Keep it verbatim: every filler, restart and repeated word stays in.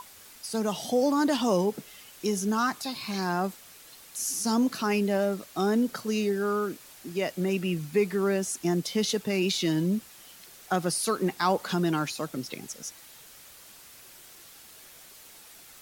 So to hold on to hope is not to have some kind of unclear yet maybe vigorous anticipation of a certain outcome in our circumstances.